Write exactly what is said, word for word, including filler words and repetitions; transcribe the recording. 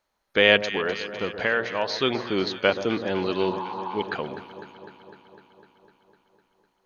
Badgeworth. The parish also includes Betham and Little Wycombe.